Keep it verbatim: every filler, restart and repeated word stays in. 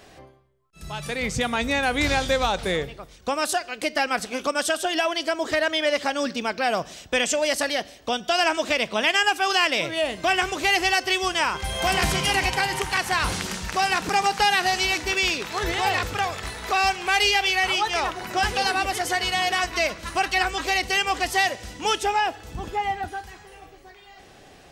Patricia, mañana viene al debate. Como so, ¿Qué tal, Marce? Como yo soy la única mujer, a mí me dejan última, claro. Pero yo voy a salir con todas las mujeres, con las enanas feudales, con las mujeres de la tribuna, con las señoras que están en su casa, con las promotoras de DirecTV, con, las pro, con María Vigariño, con todas vamos a salir adelante, porque las mujeres tenemos que ser mucho más mujeres nosotras.